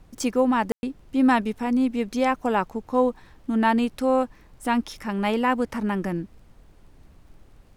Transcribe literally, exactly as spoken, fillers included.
मिथिगौ मादै, बिमा बिफानि बिब्दि आखल आखुखौ नुनानैथ' जांखिखांनाय लाबोथारनांगोन।